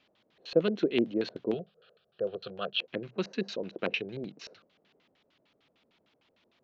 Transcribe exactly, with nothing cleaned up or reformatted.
Seven to eight years ago, there was much emphasis on special needs.